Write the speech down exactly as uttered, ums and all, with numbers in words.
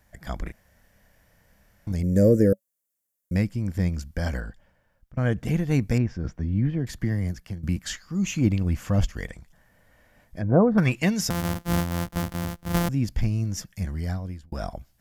company. They know they're making things better, but on a day-to-day basis, the user experience can be excruciatingly frustrating. And those on the inside these pains and realities well.